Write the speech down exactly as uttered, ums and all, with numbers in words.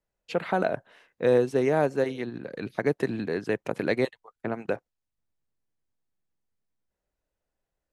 اتناشر حلقة، آه، زيها زي ال- الحاجات ال- زي بتاعت الأجانب والكلام ده.